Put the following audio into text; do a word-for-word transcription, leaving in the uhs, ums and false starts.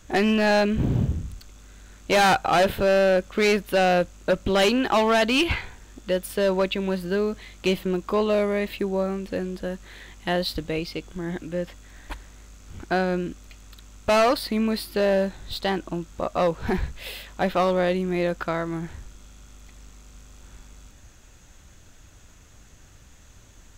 And um, yeah, I've uh, created uh, a plane already. That's uh, what you must do. Give him a color if you want, and uh, yeah, that's the basic. But um, pause. He must uh, stand on. Oh, I've already made a car. Maar